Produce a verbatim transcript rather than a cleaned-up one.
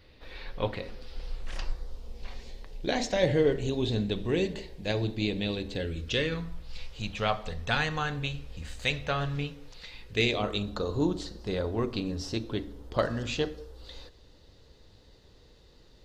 Okay. Last I heard, he was in the brig. That would be a military jail. He dropped a dime on me. He finked on me. They are in cahoots. They are working in secret partnership.